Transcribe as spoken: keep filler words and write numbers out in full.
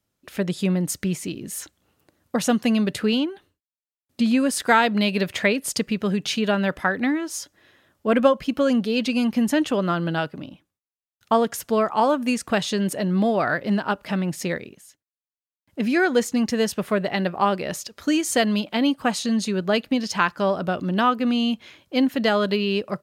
for the human species? Or something in between? Do you ascribe negative traits to people who cheat on their partners? What about people engaging in consensual non-monogamy? I'll explore all of these questions and more in the upcoming series. If you're listening to this before the end of August, please send me any questions you would like me to tackle about monogamy, infidelity, or